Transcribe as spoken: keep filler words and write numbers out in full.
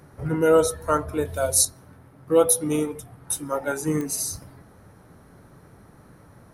Numerous prank letters brought mail to magazines.